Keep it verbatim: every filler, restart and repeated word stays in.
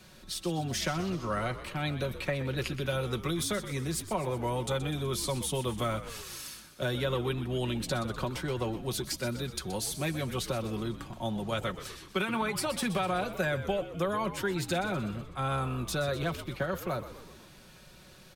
Storm Chandra kind of came a little bit out of the blue. Certainly in this part of the world, I knew there was some sort of uh, uh, yellow wind warnings down the country, although it was extended to us. Maybe I'm just out of the loop on the weather. But anyway, it's not too bad out there, but there are trees down, and uh, you have to be careful out.